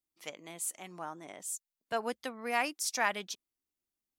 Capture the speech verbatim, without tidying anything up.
fitness and wellness. But with the right strategy